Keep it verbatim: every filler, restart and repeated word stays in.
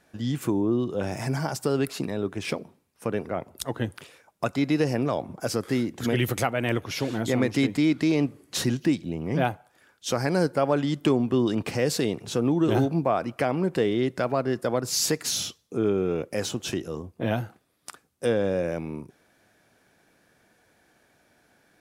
lige fået. Uh, han har stadigvæk sin allokation for den gang. Okay. Og det er det, det handler om. Altså, det, du skal man, lige forklare, hvad en allokation er. Jamen, det, det, det er en tildeling, ikke? Ja. Så han havde, der var lige dumpet en kasse ind, så nu er det ja. åbenbart, i gamle dage, der var det, der var det seks øh, assorterede. Ja. Øhm,